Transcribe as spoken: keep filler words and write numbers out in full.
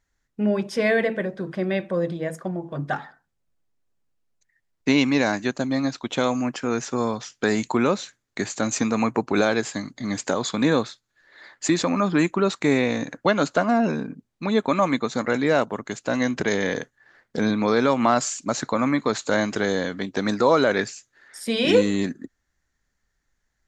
Muy chévere, pero tú qué me podrías como contar. Sí, mira, yo también he escuchado mucho de esos vehículos que están siendo muy populares en, en Estados Unidos. Sí, son unos vehículos que, bueno, están al- muy económicos en realidad, porque están entre, el modelo más, más económico está entre veinte mil dólares. ¿Sí?